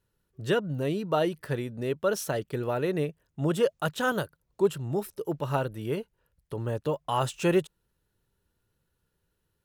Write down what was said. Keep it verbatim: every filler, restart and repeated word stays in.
जब नई बाइक खरीदने पर साइकिल वाले ने मुझे अचानक कुछ मुफ़्त उपहार दिए तो मैं तो आश्चर्यचकित रह गया।